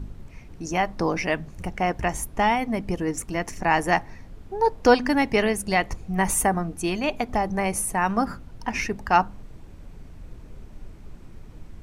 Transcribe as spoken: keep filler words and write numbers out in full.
Я тоже. Какая простая на первый взгляд фраза. Но только на первый взгляд. На самом деле это одна из самых ошибка.